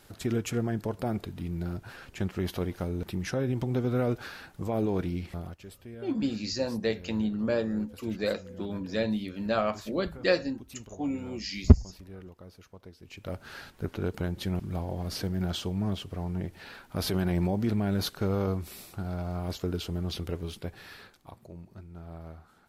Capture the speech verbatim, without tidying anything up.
acțiile cele mai importante din Centrul Istoric al Timișoarei din punct de vedere al valorii acestuia. Imigzan dakken il-mal tudert umdan yibna ghef waddad teknologist. Consilier local să-și poată exercita dreptul de preemțiune la o asemenea sumă asupra unui asemenea imobil, mai ales că astfel de sume nu sunt prevăzute acum în